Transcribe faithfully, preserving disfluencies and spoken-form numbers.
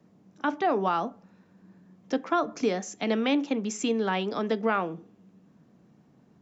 After a while, the crowd clears and a man can be seen lying on the ground.